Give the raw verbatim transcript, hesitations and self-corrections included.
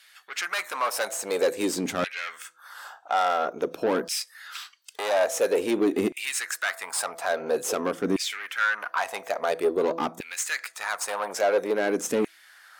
which would make the most sense to me that he's in charge of uh, the ports. Yeah, said that he would. He's expecting sometime midsummer for these to return. I think that might be a little optimistic to have sailings out of the United States.